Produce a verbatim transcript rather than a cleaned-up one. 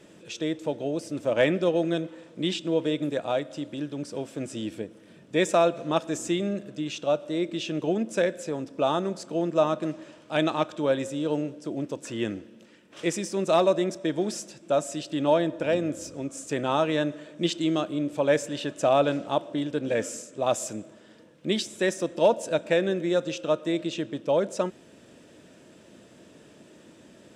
steht vor großen Veränderungen, nicht nur wegen der I T-Bildungsoffensive. Deshalb macht es Sinn, die strategischen Grundsätze und Planungsgrundlagen einer Aktualisierung zu unterziehen. Es ist uns allerdings bewusst, dass sich die neuen Trends und Szenarien nicht immer in verlässliche Zahlen abbilden lassen. Nichtsdestotrotz erkennen wir die strategische Bedeutsamkeit